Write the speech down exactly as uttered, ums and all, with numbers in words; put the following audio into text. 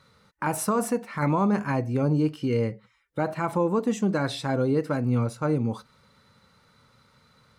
اساس تمام ادیان یکیه و تفاوتشون در شرایط و نیازهای مختلف